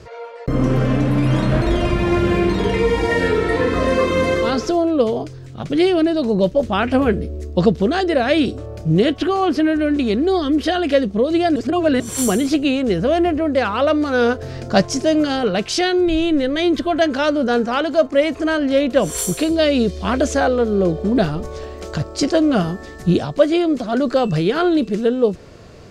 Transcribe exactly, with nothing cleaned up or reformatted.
వాస్తవంలో అపజయం అనేది ఒక గొప్ప పాఠం అండి, ఒక పునాది రాయి. నేర్చుకోవాల్సినటువంటి ఎన్నో అంశాలకి అది ప్రోదిగా నిద్రలేదు. మనిషికి నిజమైనటువంటి ఆలంబన ఖచ్చితంగా లక్ష్యాన్ని నిర్ణయించుకోవటం కాదు, దాని తాలూకా ప్రయత్నాలు చేయటం. ముఖ్యంగా ఈ పాఠశాలల్లో కూడా ఖచ్చితంగా ఈ అపజయం తాలూకా భయాల్ని పిల్లల్లో